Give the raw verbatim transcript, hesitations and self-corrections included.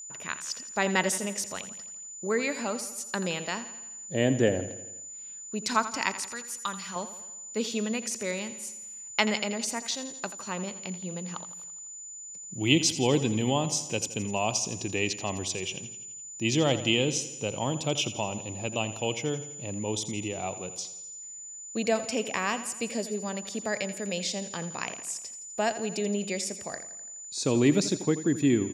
Podcast by Medicine Explained. We're your hosts, Amanda and Dan. We talk to experts on health, the human experience, and the intersection of climate and human health. We explore the nuance that's been lost in today's conversation. These are ideas that aren't touched upon in headline culture and most media outlets. We don't take ads because we want to keep our information unbiased, but we do need your support. So leave us a quick review